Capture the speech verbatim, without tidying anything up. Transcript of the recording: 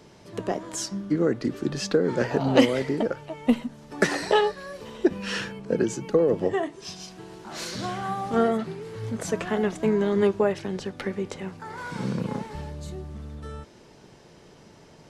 The beds. You are deeply disturbed. I had no idea. That is adorable. Well, it's the kind of thing that only boyfriends are privy to. Mm.